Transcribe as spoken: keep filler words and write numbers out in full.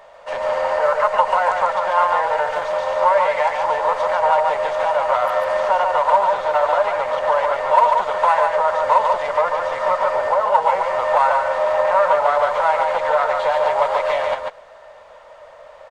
There are a couple of fire trucks down there that are just spraying. Actually, it looks kind of like they just kind of uh, set up the hoses and are letting them spray. But most of the fire trucks, most of the emergency equipment are well away from the fire, apparently while they're trying to figure out exactly what they can do.